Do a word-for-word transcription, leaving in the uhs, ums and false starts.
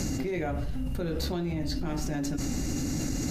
Here you go. Put a twenty inch Constantin.